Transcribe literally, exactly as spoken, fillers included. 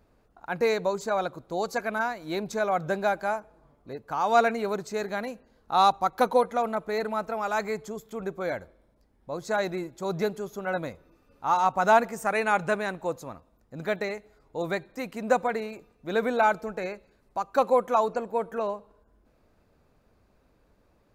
అంటే బహుశా వాళ్ళకు తోచకనా ఏం చేయాలో అర్థం కాక లేదు కావాలని ఎవరు చేయరు కానీ ఆ పక్క కోట్లో ఉన్న ప్లేయర్ మాత్రం అలాగే చూస్తుండిపోయాడు. బహుశా ఇది చోద్యం చూస్తుండడమే ఆ పదానికి సరైన అర్థమే అనుకోవచ్చు మనం. ఎందుకంటే ఓ వ్యక్తి కింద పడి విలవిల్లాడుతుంటే పక్క కోట్లో అవతల కోట్లో